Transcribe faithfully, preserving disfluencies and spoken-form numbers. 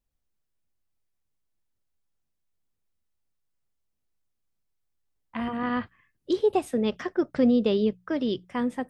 ああ、いいですね。各国でゆっくり観察